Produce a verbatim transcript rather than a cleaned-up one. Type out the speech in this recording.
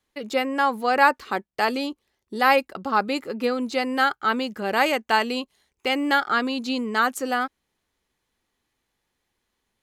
जेन्ना वरात हाडटालीं लायक भाभीक घेवन जेन्ना आमी घरा येतालीं तेन्ना आमी जीं नाचलां